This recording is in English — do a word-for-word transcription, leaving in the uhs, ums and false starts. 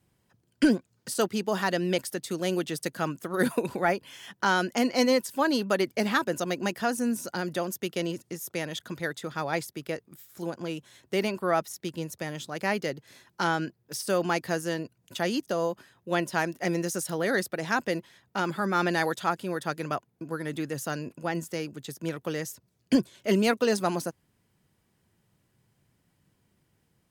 So people had to mix the two languages to come through, right? Um, and, and it's funny, but it, it happens. I'm like, my cousins um, don't speak any Spanish compared to how I speak it fluently. They didn't grow up speaking Spanish like I did. Um, so my cousin Chayito, one time, I mean, this is hilarious, but it happened. Um, her mom and I were talking. We're talking about, we're going to do this on Wednesday, which is miércoles. El miércoles vamos a